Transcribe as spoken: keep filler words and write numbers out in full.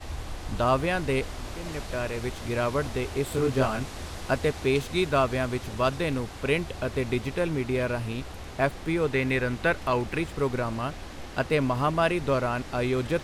ਦਾਅਵਿਆਂ ਦੇ ਅੰਤਿਮ ਨਿਪਟਾਰੇ ਵਿੱਚ ਗਿਰਾਵਟ ਦੇ ਇਸ ਰੁਝਾਨ ਅਤੇ ਪੇਸ਼ਗੀ ਦਾਅਵਿਆਂ ਵਿੱਚ ਵਾਧੇ ਨੂੰ ਪ੍ਰਿੰਟ ਅਤੇ ਡਿਜੀਟਲ ਮੀਡੀਆ ਰਾਹੀਂ ਐੱਫ ਪੀ ਓ ਦੇ ਨਿਰੰਤਰ ਆਉਟਰੀਚ ਪ੍ਰੋਗਰਾਮਾਂ ਅਤੇ ਮਹਾਮਾਰੀ ਦੌਰਾਨ ਆਯੋਜਤ